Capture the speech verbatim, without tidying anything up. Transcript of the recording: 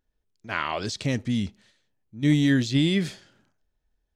Now, this can't be New Year's Eve.